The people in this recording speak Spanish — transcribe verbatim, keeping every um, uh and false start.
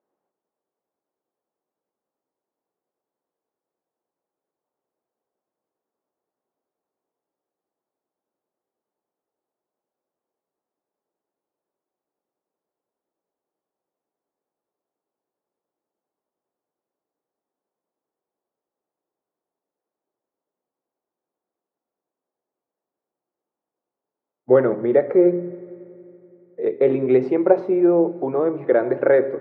Bueno, mira que eh, el inglés siempre ha sido uno de mis grandes retos.